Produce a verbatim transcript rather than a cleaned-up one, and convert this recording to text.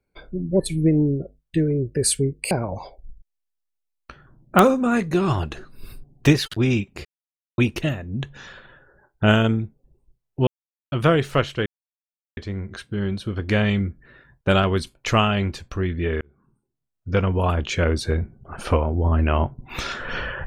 what have you been doing this week, Cal? Oh my god. This week, weekend, um, well, a very frustrating experience with a game that I was trying to preview. I don't know why I chose it. I thought, why not?